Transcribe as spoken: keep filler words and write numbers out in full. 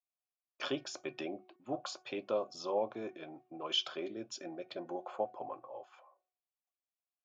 Kriegsbedingt wuchs Peter Sorge in Neustrelitz in Mecklenburg-Vorpommern auf.